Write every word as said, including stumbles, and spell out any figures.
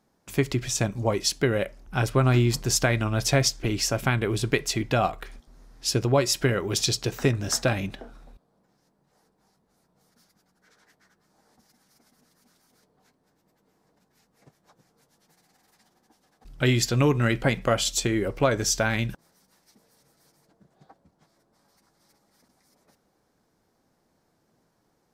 fifty percent white spirit, as when I used the stain on a test piece I found it was a bit too dark, so the white spirit was just to thin the stain. I used an ordinary paintbrush to apply the stain.